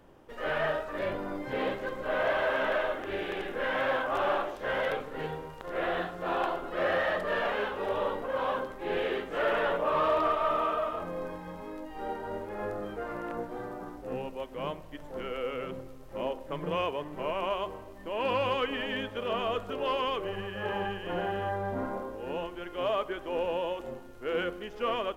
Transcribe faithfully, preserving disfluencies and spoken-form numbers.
Tam brava ta, to izrazławi. On wiergabie dos, pewni szala